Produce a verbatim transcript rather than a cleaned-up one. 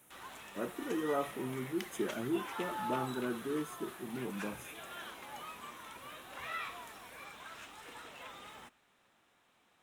Abaturage bafunze uduce ahitwa Bangladesh i Mombasa.